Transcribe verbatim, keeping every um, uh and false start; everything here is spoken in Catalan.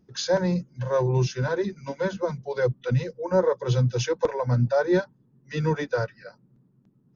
El Sexenni Revolucionari només van poder obtenir una representació parlamentària minoritària.